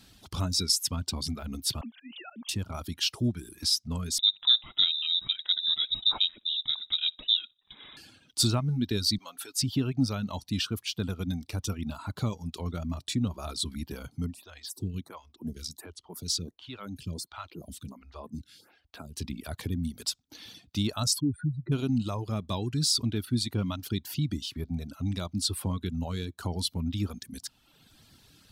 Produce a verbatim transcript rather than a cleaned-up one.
Preises zweitausendeinundzwanzig. Antje Ravik-Strubel ist neues. Zusammen mit der siebenundvierzigjährigen seien auch die Schriftstellerinnen Katharina Hacker und Olga Martynova sowie der Münchner Historiker und Universitätsprofessor Kieran Klaus Patl aufgenommen worden, teilte die Akademie mit. Die Astrophysikerin Laura Baudis und der Physiker Manfred Fiebig werden den Angaben zufolge neue Korrespondierende mit.